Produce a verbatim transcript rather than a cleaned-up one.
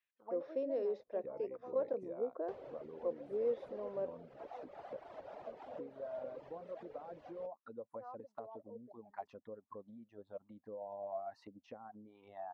Eu finde ús praktyk fuort op boeken op huisnummer. Il buon Rocky Baggio, dopo essere stato comunque un calciatore prodigio, esordito a sedici anni,